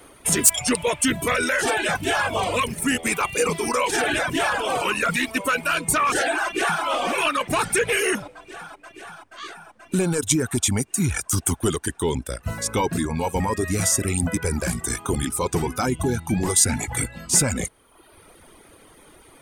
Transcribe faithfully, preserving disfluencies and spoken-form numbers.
Giubbotti in pelle, ce li abbiamo! Anfibi davvero duro, ce li abbiamo! Voglia di indipendenza, ce li abbiamo! Monopattini! L'energia che ci metti è tutto quello che conta. Scopri un nuovo modo di essere indipendente con il fotovoltaico e accumulo Senec. Senec.